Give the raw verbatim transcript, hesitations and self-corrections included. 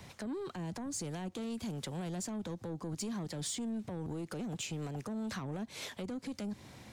咁誒、呃、當時咧，基廷總理咧收到報告之後，就宣布會舉行全民公投咧，嚟到決定